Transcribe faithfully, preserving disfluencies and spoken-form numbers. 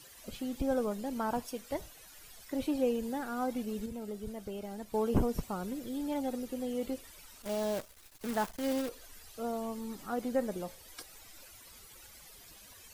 ഷീറ്റുകൾ കൊണ്ട് മറച്ചിട്ട് കൃഷി ചെയ്യുന്ന ആ ഒരു രീതിയെ വിളിക്കുന്ന പേരാണ് പോളിഹൗസ് ഫാമിംഗ്. ഈ ഇങ്ങനെ നിർമ്മിക്കുന്ന ഈ ഒരു എന്താ ഈ ഒരു ആ ഒരു ഇതുണ്ടല്ലോ